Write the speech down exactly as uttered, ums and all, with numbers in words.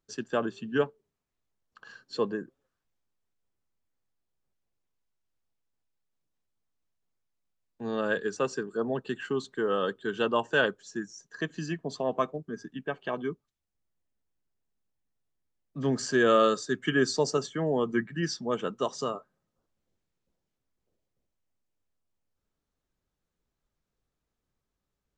essayer de faire des figures sur des... Ouais, et ça, c'est vraiment quelque chose que, que j'adore faire. Et puis, c'est c'est très physique, on s'en rend pas compte, mais c'est hyper cardio. Donc, c'est euh, c'est puis les sensations euh, de glisse, moi, j'adore ça.